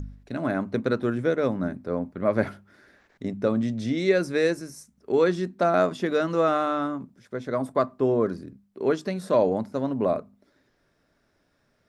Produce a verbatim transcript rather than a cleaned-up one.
que não é uma temperatura de verão, né? Então, primavera. Então, de dia, às vezes, hoje tá chegando a, acho que vai chegar uns quatorze. Hoje tem sol, ontem tava nublado.